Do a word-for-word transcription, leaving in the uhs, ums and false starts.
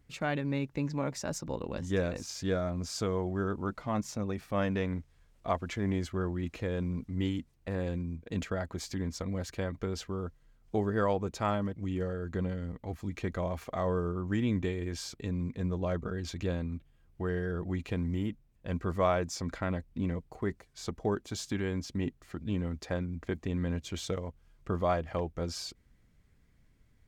try to make things more accessible to West yes, students. Yes, yeah. And so we're we're constantly finding opportunities where we can meet and interact with students on West Campus. We're over here all the time. We are going to hopefully kick off our reading days in, in the libraries again, where we can meet and provide some kind of, you know, quick support to students, meet for, you know, ten, fifteen minutes or so, provide help as